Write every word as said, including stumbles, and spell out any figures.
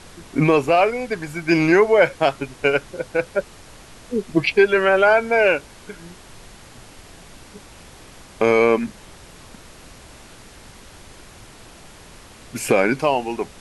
Nazar değdi, bizi dinliyor bu herhalde. Bu kelimeler ne? Ee, Bir saniye, tamam buldum.